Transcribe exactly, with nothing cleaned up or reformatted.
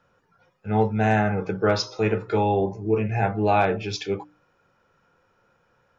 An old man with a breastplate of gold wouldn't have lied just to acquire